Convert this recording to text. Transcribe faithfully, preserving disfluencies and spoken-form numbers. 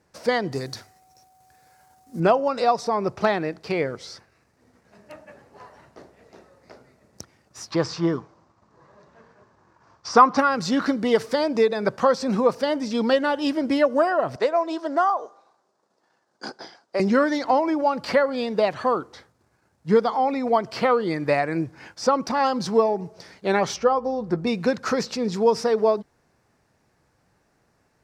offended, no one else on the planet cares. It's just you. Sometimes you can be offended, and the person who offended you may not even be aware of it. They don't even know. And you're the only one carrying that hurt. You're the only one carrying that. And sometimes we'll, in our struggle to be good Christians, we'll say, well,